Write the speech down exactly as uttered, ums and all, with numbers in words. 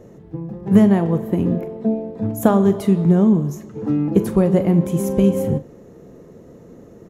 Then I will think, solitude knows it's where the empty space is.